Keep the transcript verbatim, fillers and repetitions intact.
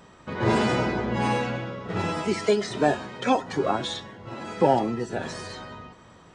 These things were taught to us, born with us.